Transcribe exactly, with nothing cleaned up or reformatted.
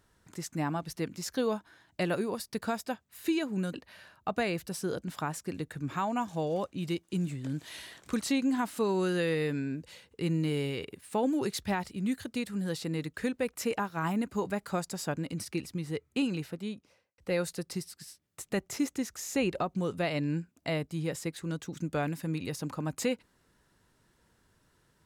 faktisk nærmere bestemt. De skriver allerøverst, det koster fire hundrede, og bagefter sidder den fraskilte københavner hårdere i det end jyden. Politikken har fået øh, en øh, formueekspert i Nykredit, hun hedder Jeanette Kølbæk, til at regne på, hvad koster sådan en skilsmisse egentlig, fordi der er jo statistisk, statistisk set op mod hver anden af de her seks hundrede tusind børnefamilier, som kommer til